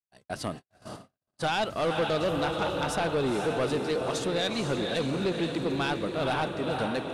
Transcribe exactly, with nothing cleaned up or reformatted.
आएका छन्। चार अर्ब डलर नाफा आशा गरिएको बजेटले अस्ट्रेलियालीहरूलाई मूल्य वृद्धिको मारबाट राहत दिन झन्डै